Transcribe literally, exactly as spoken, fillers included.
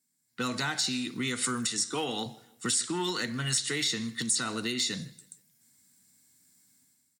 Baldacci reaffirmed his goal for school administration consolidation.